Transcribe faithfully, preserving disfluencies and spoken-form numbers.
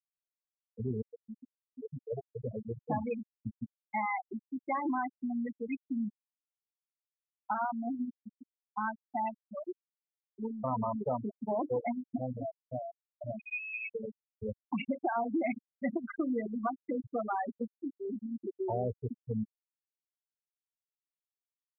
Tabii e, İstiklal Marşı'nın yazarı kim? A. Mehmet A. Sersoy. Tamam, tamam. Evet, aldı. Koyuyordu. Bak çok kolaydı.